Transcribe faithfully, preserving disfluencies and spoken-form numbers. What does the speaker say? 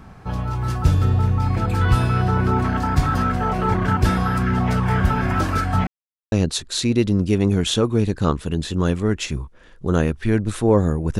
I had succeeded in giving her so great a confidence in my virtue, when I appeared before her with